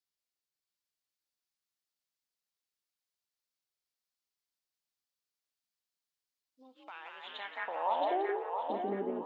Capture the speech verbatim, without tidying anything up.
Não faz, a gente acorda.